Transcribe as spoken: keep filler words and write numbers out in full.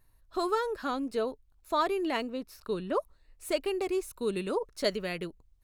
Huang Hong Zhou foreign language స్కూల్లో secondary స్కూలులో చదివాడు.